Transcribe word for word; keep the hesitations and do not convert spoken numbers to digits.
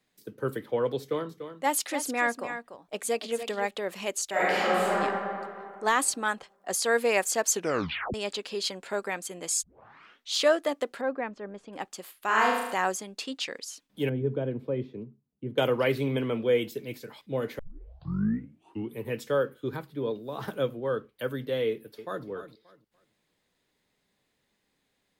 The Perfect Horrible Storm? That's Chris That's Miracle, Miracle, Executive, Executive Director of Head Start California. Last month, a survey of subsidized education programs in this showed that the programs are missing up to five thousand teachers. You know, you've got inflation, you've got a rising minimum wage that makes it more attractive. And Head Start, who have to do a lot of work every day. It's hard work.